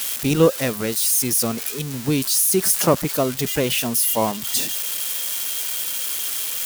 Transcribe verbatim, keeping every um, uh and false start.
below average season in which six tropical depressions formed.